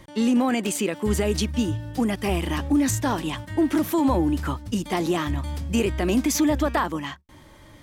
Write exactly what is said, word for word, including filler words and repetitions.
Limone di Siracusa E G P. Una terra, una storia, un profumo unico, italiano, direttamente sulla tua tavola.